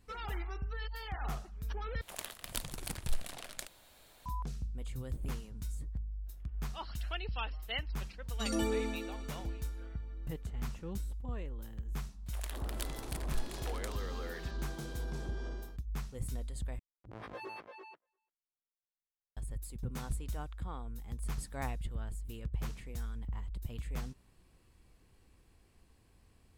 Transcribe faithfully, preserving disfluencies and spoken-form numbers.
Not even there! Mature themes. Oh, twenty-five cents for triple X movies, I'm going. Potential spoilers. Spoiler alert. Listener discretion. Us at supermarcy dot com and subscribe to us via Patreon at Patreon.